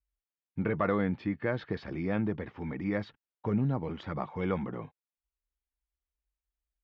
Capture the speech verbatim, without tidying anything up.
Reparó en chicas que salían de perfumerías con una bolsa bajo el hombro.